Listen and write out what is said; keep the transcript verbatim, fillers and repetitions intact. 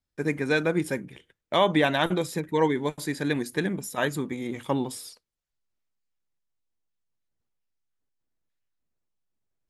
نادي الجزائر ده بيسجل. اه بي- يعني عنده اساسيات كوره، بيبص يسلم ويستلم، بس عايزه بيخلص.